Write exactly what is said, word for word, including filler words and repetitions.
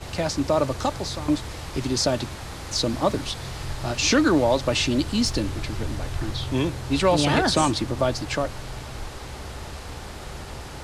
cast and thought of a couple songs if you decide to some others. Uh, Sugar Walls by Sheena Easton, which was written by Prince. Mm-hmm. These are also yes. hit songs. He provides the chart.